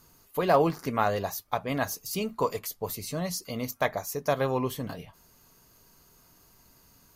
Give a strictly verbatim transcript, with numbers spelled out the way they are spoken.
Fue la última de las apenas cinco exposiciones en esta caseta revolucionaria.